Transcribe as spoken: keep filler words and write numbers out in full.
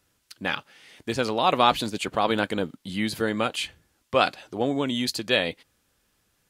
Now, this has a lot of options that you're probably not going to use very much, but the one we want to use today